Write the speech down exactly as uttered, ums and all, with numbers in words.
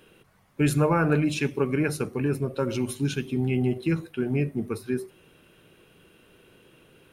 Признавая наличие прогресса, полезно также услышать и мнение тех, кто имеет непосредственное право на это.